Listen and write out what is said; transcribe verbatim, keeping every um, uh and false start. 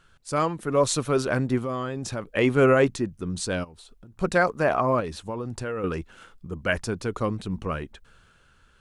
Some philosophers and divines have evirated themselves, and put out their eyes voluntarily, the better to contemplate.